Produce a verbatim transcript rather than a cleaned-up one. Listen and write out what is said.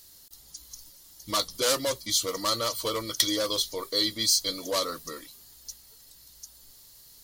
McDermott y su hermana fueron criados por Avis en Waterbury.